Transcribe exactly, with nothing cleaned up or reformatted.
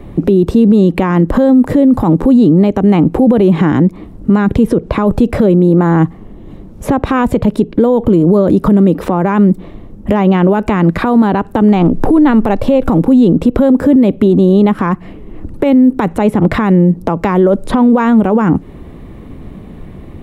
ปีที่มีการเพิ่มขึ้นของผู้หญิงในตำแหน่งผู้บริหารมากที่สุดเท่าที่เคยมีมาสภาเศรษฐกิจโลกหรือ World Economic Forum รายงานว่าการเข้ามารับตำแหน่งผู้นำประเทศของผู้หญิงที่เพิ่มขึ้นในปีนี้นะคะเป็นปัจจัยสำคัญต่อการลดช่องว่างระหว่าง